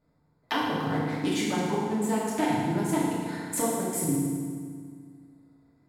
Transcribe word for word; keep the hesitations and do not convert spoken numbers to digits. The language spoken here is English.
Apple Card issued by Goldman Sachs Bank U S A. Salt Lake City.